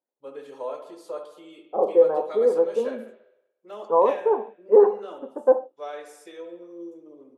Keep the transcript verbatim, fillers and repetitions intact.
Banda de rock, só que quem vai tocar vai ser o meu chefe. Não, Nossa. é. Não, vai ser um.